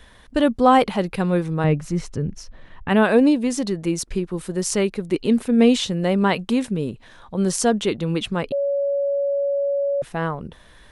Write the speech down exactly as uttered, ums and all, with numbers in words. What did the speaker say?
But a blight had come over my existence, and I only visited these people for the sake of the information they might give me on the subject in which my found.